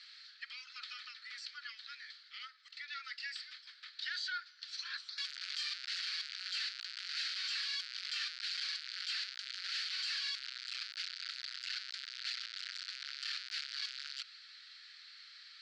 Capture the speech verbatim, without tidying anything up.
И балалардан кесіп ауылда не? Өткенде ғана келісіп ек қой. Келші!